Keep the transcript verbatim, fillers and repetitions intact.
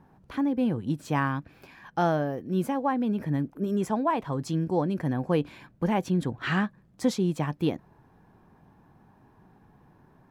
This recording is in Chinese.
他那边有一家，呃，你在外面，你可能你你从外头经过，你可能会不太清楚，哈，这是一家店。